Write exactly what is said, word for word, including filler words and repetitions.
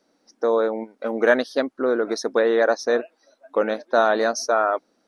Esto es un, es un gran ejemplo de lo que se puede llegar a hacer con esta alianza